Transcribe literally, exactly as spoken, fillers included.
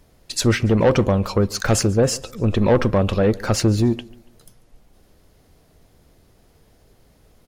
Zwischen dem Autobahnkreuz Kassel-West und dem Autobahndreieck Kassel-Süd.